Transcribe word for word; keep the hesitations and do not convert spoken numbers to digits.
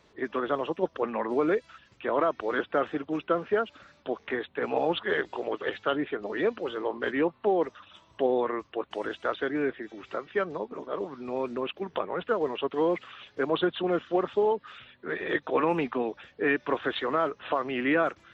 Entonces a nosotros pues nos duele que ahora por estas circunstancias pues que estemos, que como estás diciendo bien, pues en los medios por por pues por esta serie de circunstancias, ¿no? Pero claro, no no es culpa nuestra, pues nosotros hemos hecho un esfuerzo eh, económico, eh, profesional, familiar,